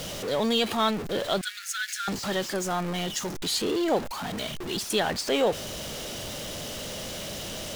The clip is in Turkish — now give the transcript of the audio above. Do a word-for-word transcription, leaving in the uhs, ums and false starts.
Onu yapan adamın zaten para kazanmaya çok bir şeyi yok. Hani ihtiyacı da yok.